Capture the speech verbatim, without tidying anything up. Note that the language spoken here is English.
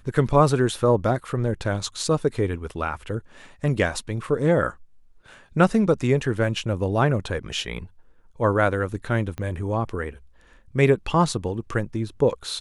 The compositors fell back from their task suffocated with laughter and gasping for air. Nothing but the intervention of the linotype machine, or rather of the kind of men who operate it, made it possible to print these books.